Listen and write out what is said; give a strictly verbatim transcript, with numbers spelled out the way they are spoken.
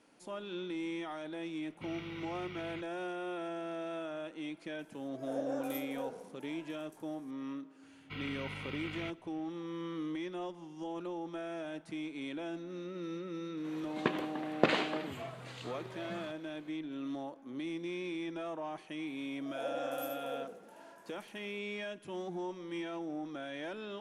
صلي عليكم وملائكته ليخرجكم ليخرجكم من الظلمات إلى النور وكان بالمؤمنين رحيما. تحيتهم يوم يلقون